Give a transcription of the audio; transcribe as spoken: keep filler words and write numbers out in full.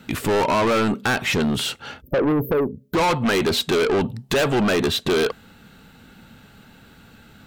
for our own actions, but we say God made us do it, or devil made us do it.